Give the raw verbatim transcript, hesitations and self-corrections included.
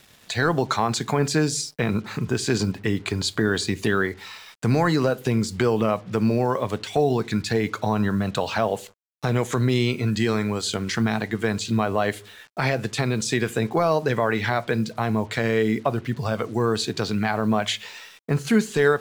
terrible consequences, and this isn't a conspiracy theory, the more you let things build up, the more of a toll it can take on your mental health. I know for me, in dealing with some traumatic events in my life, I had the tendency to think, well, they've already happened. I'm okay. Other people have it worse. It doesn't matter much. And through therapy,